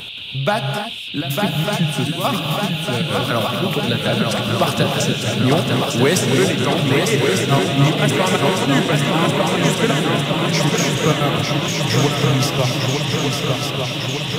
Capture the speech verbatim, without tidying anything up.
Bat, la bat, bat, ce soir. Euh, alors, autour de la table, alors, tu partages cette opinion. Ouest, les temps, l'Est, il passe par maintenant, il passe par maintenant, jusque là. Je ne suis pas, je ne vois pas l'histoire, je vois pas l'histoire.